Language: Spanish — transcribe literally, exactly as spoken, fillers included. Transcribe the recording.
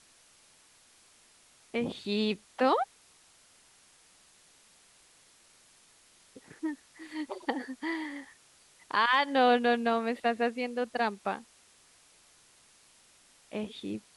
Egipto. Ah, no, no, no, me estás haciendo trampa. Egipto.